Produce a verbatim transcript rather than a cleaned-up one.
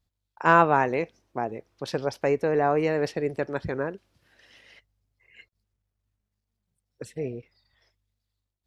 Ah, vale, vale. Pues el raspadito de la olla debe ser internacional. Sí.